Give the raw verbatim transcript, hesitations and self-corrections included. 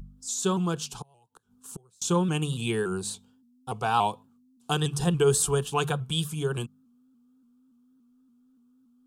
so much talk for so many years about a Nintendo Switch, like a beefier Nintendo